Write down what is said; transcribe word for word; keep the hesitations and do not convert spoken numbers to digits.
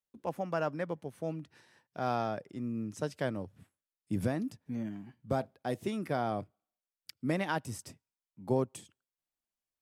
perform, but I've never performed uh, in such kind of event. Yeah. But I think uh, many artists got